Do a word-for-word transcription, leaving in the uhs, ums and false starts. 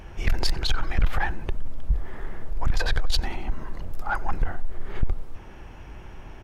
He even seems to have made a friend. What is this ghost's name, I wonder?